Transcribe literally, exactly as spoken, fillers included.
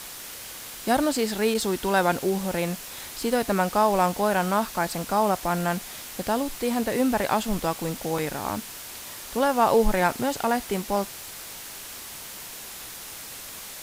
Jarno siis riisui tulevan uhrin, sitoi tämän kaulaan koiran nahkaisen kaulapannan ja talutti häntä ympäri asuntoa kuin koiraa. Tulevaa uhria myös alettiin polttaa.